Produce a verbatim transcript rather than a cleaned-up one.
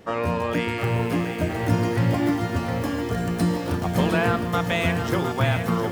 I pulled out my banjo after a